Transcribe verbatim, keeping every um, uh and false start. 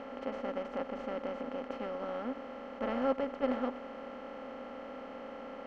just so this episode doesn't get too long. But I hope it's been helpful.